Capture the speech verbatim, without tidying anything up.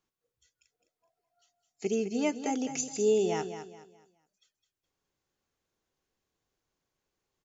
Привет, Алексея!